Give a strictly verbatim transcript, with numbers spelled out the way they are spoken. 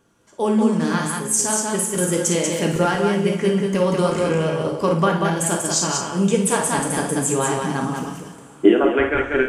O lună astăzi, șaptesprezece februarie, de când Teodor Corban m-a lăsat așa, înghețat, a lăsat în ziua aia când am aflat. El a plecat, cred